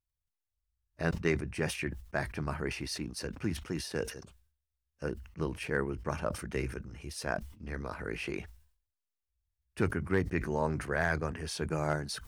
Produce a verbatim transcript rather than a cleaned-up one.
And David gestured back to Maharishi Singh and said, please, please sit. And a little chair was brought up for David, and he sat near Maharishi. Took a great big long drag on his cigar and